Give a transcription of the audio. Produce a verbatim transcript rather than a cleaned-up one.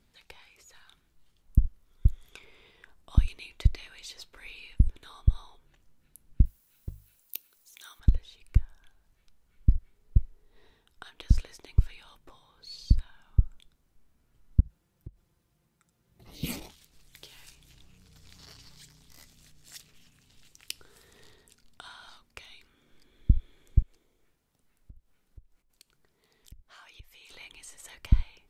Okay, so all you need to do is just breathe normal, as normal as you can. I'm just listening for your pulse, so okay. Okay. How are you feeling? Is this okay?